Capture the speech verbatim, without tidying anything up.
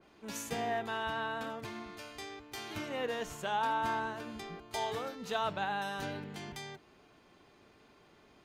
Sevmem yine de sen olunca ben